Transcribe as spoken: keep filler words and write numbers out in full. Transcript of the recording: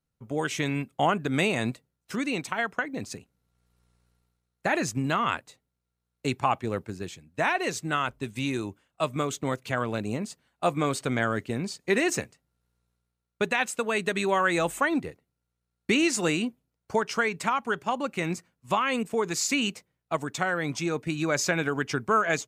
abortion on demand through the entire pregnancy. That is not a popular position. That is not the view of most North Carolinians, of most Americans. It isn't. But that's the way W R A L framed it. Beasley portrayed top Republicans vying for the seat of retiring G O P U S Senator Richard Burr as